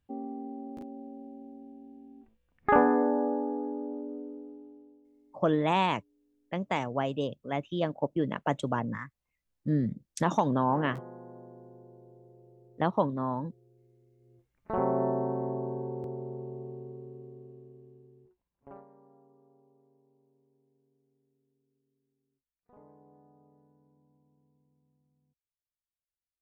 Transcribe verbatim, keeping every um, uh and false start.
คนแรกตั้งแต่วัยเด็กและที่ยังคบอยู่ณปัจจุบันนะอืมแล้วของน้องอ่ะแล้วของน้อง